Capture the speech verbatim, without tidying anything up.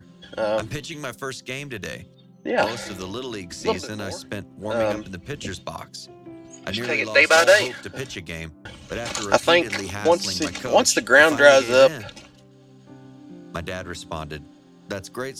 Um, I'm pitching my first game today. Yeah. Most of the Little League season I spent warming um, up in the pitcher's box. I nearly lost all hope to pitch a game, but after repeatedly hassling my coach, once the ground dries up. My dad responded, "That's great,